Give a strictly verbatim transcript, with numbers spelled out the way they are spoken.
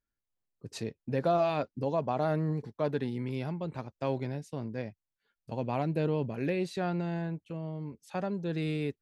그치. 내가, 너가 말한 국가들이 이미 한 번 다 갔다 오긴 했었는데, 너가 말한 대로 말레이시아는 좀 사람들이